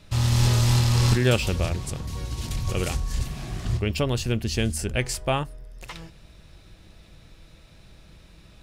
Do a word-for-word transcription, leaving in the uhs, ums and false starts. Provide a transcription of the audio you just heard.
Proszę bardzo. Dobra. Kończono siedem tysięcy expa.